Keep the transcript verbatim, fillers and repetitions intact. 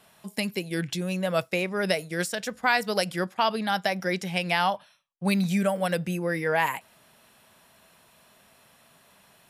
think that you're doing them a favor, that you're such a prize, but like, you're probably not that great to hang out when you don't want to be where you're at.